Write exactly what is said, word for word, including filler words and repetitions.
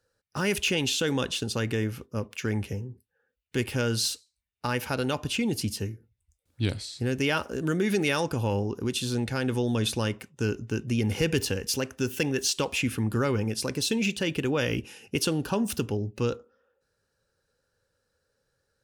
I have changed so much since I gave up drinking because I've had an opportunity to. Yes. You know, the uh, removing the alcohol, which is in kind of almost like the, the the inhibitor. It's like the thing that stops you from growing. It's like as soon as you take it away, it's uncomfortable, but